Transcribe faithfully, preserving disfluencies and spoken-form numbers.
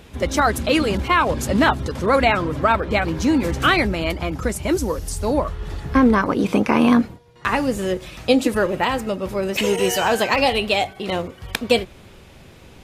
The chart's alien powers enough to throw down with Robert Downey Junior's Iron Man and Chris Hemsworth's Thor. I'm not what you think I am. I was an introvert with asthma before this movie, so I was like, I gotta get, you know, get